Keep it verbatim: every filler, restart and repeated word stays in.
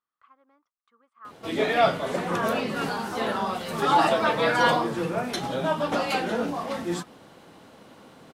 pediment to his house.